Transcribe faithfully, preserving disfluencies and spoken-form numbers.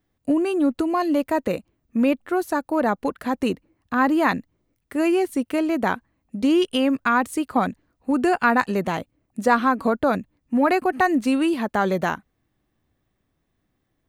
ᱩᱱᱤ ᱧᱩᱛᱩᱢᱟᱱ ᱞᱮᱠᱟᱛᱮ ᱢᱮᱴᱨᱳ ᱥᱟᱠᱟᱚ ᱨᱟᱹᱯᱩᱫ ᱠᱷᱟᱹᱛᱤᱨ ᱟᱨᱤᱭᱟᱱ ᱠᱟᱹᱭ ᱮ ᱥᱤᱠᱟᱹᱨ ᱞᱮᱫᱟ ᱰᱤ ᱮᱢ ᱟᱨ ᱥᱤ ᱠᱷᱚᱱ ᱦᱩᱫᱟᱹ ᱟᱲᱟᱜ ᱞᱮᱫᱟᱭ, ᱡᱟᱦᱟᱸ ᱜᱷᱚᱴᱚᱱ ᱢᱚᱬᱮ ᱜᱚᱴᱟᱝ ᱡᱤᱣᱤᱭ ᱦᱟᱛᱟᱣ ᱞᱮᱫᱟ ᱾